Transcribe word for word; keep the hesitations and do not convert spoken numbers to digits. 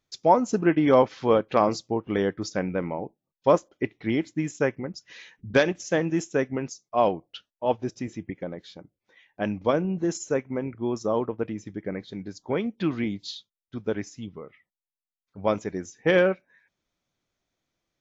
responsibility of uh, transport layer to send them out. First, it creates these segments, then it sends these segments out of this T C P connection. And when this segment goes out of the T C P connection, it is going to reach to the receiver. Once it is here,